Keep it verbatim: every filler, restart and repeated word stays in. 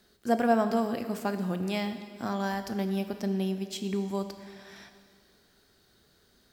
Zaprvé mám toho jako fakt hodně, ale to není jako ten největší důvod.